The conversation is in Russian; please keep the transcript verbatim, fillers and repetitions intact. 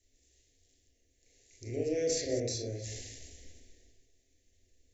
новая франция